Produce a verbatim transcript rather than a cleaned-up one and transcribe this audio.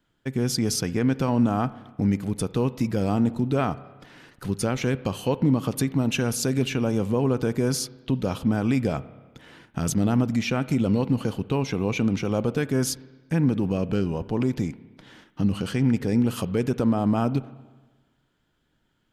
אגס יסיים את העונה ומקבוצתו תיגרע נקודה. קבוצה שפחות ממחצית מאנשי הסגל שלה יבואו לטקס תודח מהליגה. ההזמנה מדגישה כי למרות נוכחותו של ראש הממשלה בטקס, אין מדובר באירוע פוליטי. הנוכחים נקראים לכבד את המעמד